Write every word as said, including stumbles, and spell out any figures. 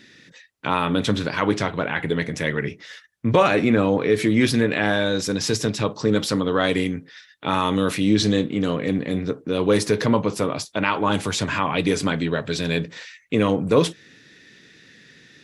um, in terms of how we talk about academic integrity. But, you know, if you're using it as an assistant to help clean up some of the writing, um, or if you're using it, you know, in, in the, the ways to come up with a, an outline for some how ideas might be represented, you know, those